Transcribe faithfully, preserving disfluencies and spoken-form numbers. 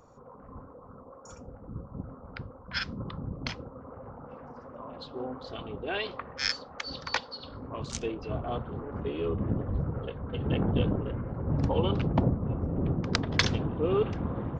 Nice warm sunny day. Most bees are out in the field, collecting nectar, collecting pollen, eating food.